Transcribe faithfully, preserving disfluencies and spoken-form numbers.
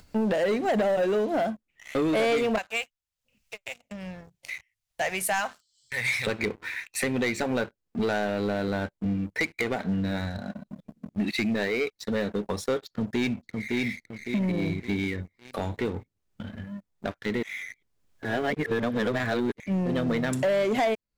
Để ý ngoài đời luôn hả? Ừ, Ê vì... nhưng mà cái, cái... Ừ. Tại vì sao? Là kiểu xem cái đấy xong là là là là thích cái bạn uh, nữ chính đấy, cho nên là tôi có search thông tin thông tin thông tin ừ. thì thì có kiểu uh, đọc thế để à, anh thì thời đông ngày đâu ba ừ. nhau mấy năm. Ê hay